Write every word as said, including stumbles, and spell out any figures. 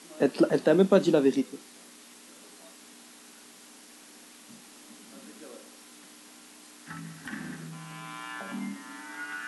Elle t'a même pas dit la vérité.